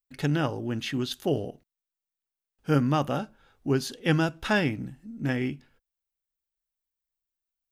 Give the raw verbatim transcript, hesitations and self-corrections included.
canal when she was four. Her mother was Emma Payne, née